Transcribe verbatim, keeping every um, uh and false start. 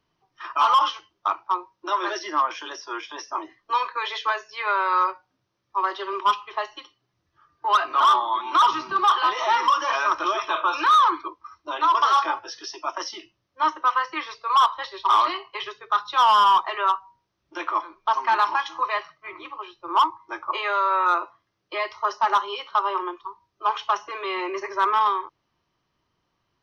Alors, je... ah, pardon. Non, mais vas-y, non, je te laisse, je te laisse terminer. Donc, euh, j'ai choisi, euh, on va dire, une branche plus facile. Ouais, non, non, non, justement, la elle, elle est modeste, hein, t'as choisi la passe. Non, non, elle est modeste quand même, parce que c'est pas facile. Non, c'est pas facile, justement, après j'ai changé, ah ouais. Et je suis partie en L E A. D'accord. Parce qu'à la fac, je pouvais être plus libre, justement. D'accord. Et, euh, et être salarié et travailler en même temps. Donc, je passais mes, mes examens